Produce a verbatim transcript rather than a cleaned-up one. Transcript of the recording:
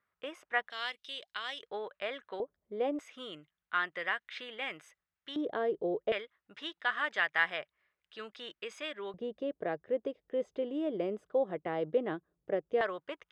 इस प्रकार के आई ओ एल को लेंसहीन आंतराक्षि lens P I O L भी कहा जाता है, क्योंकि इसे रोगी के प्राकृतिक क्रिस्टलीय लेंस को हटाए बिना प्रत्यारोपित